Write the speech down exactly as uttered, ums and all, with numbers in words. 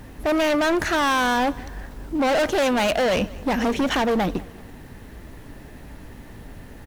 เป็นไงบ้างคะโมดโอเคไหมเอ่ยอยากให้พี่พาไปไหนอีก